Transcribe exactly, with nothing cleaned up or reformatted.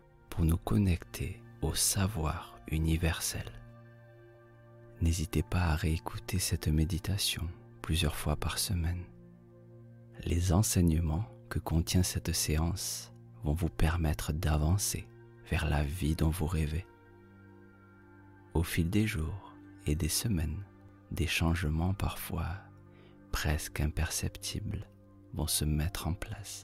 pour nous connecter au savoir universel. N'hésitez pas à réécouter cette méditation plusieurs fois par semaine. Les enseignements que contient cette séance vont vous permettre d'avancer vers la vie dont vous rêvez. Au fil des jours et des semaines, des changements parfois presque imperceptibles vont se mettre en place.